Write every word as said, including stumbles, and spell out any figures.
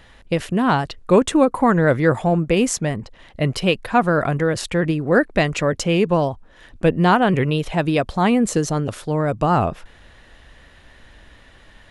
If not, go to a corner of your home basement and take cover under a sturdy workbench or table, but not underneath heavy appliances on the floor above.